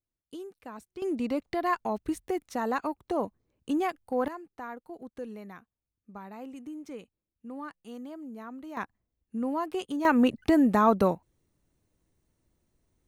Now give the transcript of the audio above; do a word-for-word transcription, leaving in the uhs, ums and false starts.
ᱤᱧ casting ᱰᱤᱨᱮᱠᱴᱚᱨᱟᱜ office ᱛᱮ ᱪᱟᱞᱟᱜ ᱚᱠᱛᱚ ᱤᱧᱟᱹᱜ ᱠᱚᱲᱟᱢ ᱛᱟᱨᱠᱳ ᱩᱛᱟᱹᱨ ᱞᱮᱱᱟ, ᱵᱟᱰᱟᱭ ᱞᱤᱫᱟᱹᱧ ᱡᱮ ᱱᱚᱶᱟ ᱮᱱᱮᱢ ᱧᱟᱢ ᱨᱮᱭᱟᱜ ᱱᱚᱶᱟ ᱜᱮ ᱤᱧᱟᱹᱜ ᱢᱤᱫᱴᱟᱝ ᱫᱟᱣ ᱫᱚ ᱾